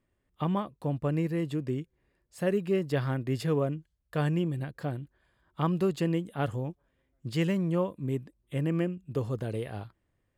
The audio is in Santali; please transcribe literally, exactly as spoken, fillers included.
ᱟᱢᱟᱜ ᱠᱳᱢᱯᱟᱱᱤ ᱨᱮ ᱡᱩᱫᱤ ᱥᱟᱹᱨᱤᱜᱮ ᱡᱟᱦᱟᱱ ᱨᱤᱡᱷᱟᱹᱣᱟᱱ ᱠᱟᱹᱦᱱᱤ ᱢᱮᱱᱟᱜ ᱠᱷᱟᱱ, ᱟᱢ ᱫᱚ ᱡᱟᱹᱱᱤᱡ ᱟᱨᱦᱚᱸ ᱡᱮᱞᱮᱧ ᱧᱚᱜ ᱢᱤᱫ ᱮᱱᱮᱢᱮᱢ ᱫᱚᱦᱚ ᱫᱟᱲᱮᱭᱟᱜᱼᱟ ᱾